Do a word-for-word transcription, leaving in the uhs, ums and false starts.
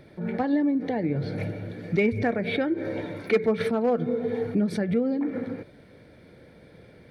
Parlamentarios de esta región que por favor nos ayuden